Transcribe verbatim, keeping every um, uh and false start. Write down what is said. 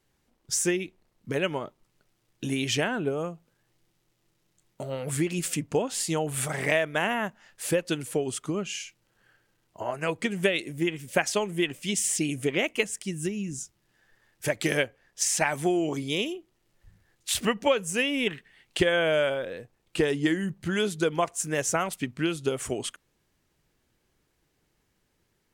c'est, ben là, moi, les gens, là, on vérifie pas s'ils ont vraiment fait une fausse couche. On n'a aucune vé- vé- façon de vérifier si c'est vrai qu'est-ce qu'ils disent. Fait que ça vaut rien. Tu peux pas dire que qu'il y a eu plus de morts de naissance puis plus de fausses couches.